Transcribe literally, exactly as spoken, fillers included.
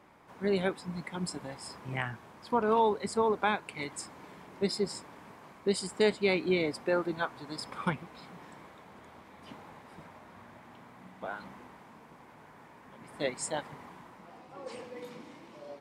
Really hope something comes of this. Yeah. It's what it all it's all about, kids. This is this is thirty-eight years building up to this point. Well, maybe thirty-seven.